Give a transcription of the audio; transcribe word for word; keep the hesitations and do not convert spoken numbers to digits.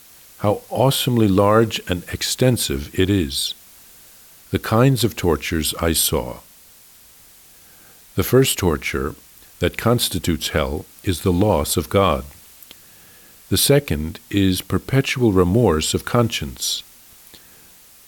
How awesomely large and extensive it is. The kinds of tortures I saw. The first torture that constitutes hell is the loss of God. The second is perpetual remorse of conscience.